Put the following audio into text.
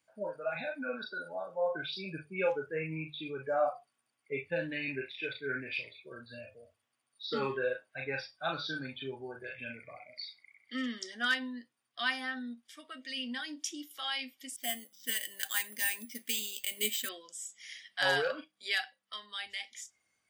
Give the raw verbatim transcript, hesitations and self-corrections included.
point. But I have noticed that a lot of authors seem to feel that they need to adopt a pen name that's just their initials, for example, so that, I guess, I'm assuming to avoid that gender bias. Mm, and I'm, I am probably ninety-five percent certain that I'm going to be initials. Uh, oh, really? Yeah, on my next